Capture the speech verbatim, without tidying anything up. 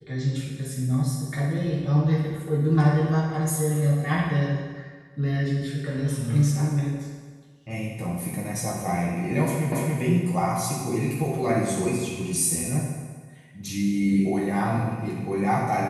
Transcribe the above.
Que a gente fica assim, nossa, cadê ele? Pra onde é que ele foi? Do nada ele vai aparecer ali atrás dela, né? A gente fica nesse Uhum. pensamento. É, então, fica nessa vibe. Ele é um filme, um filme bem clássico, ele que popularizou esse tipo de cena, de olhar, olhar a